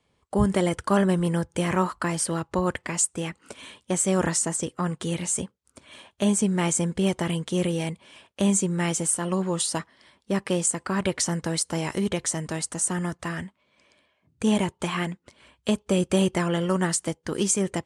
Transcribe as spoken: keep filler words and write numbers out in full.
Kuuntelet kolme minuuttia rohkaisua podcastia ja seurassasi on Kirsi. Ensimmäisen Pietarin kirjeen ensimmäisessä luvussa jakeissa kahdeksantoista ja yhdeksäntoista sanotaan: Tiedättehän, ettei teitä ole lunastettu isiltä